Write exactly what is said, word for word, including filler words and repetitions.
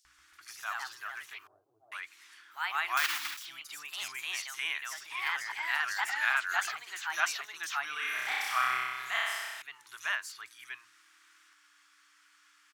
Because that was another thing. Like, why, why do we keep doing this dance? dance? Does it matter? Does it matter? That's something that's, that's, something that's really tied to even events. Like, even...